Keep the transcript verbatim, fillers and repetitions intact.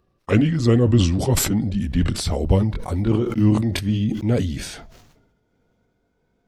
Einige seiner Besucher finden die Idee bezaubernd, andere irgendwie naiv.